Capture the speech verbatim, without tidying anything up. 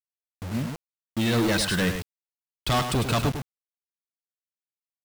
Mm-hmm. We did it yesterday. Talked to a couple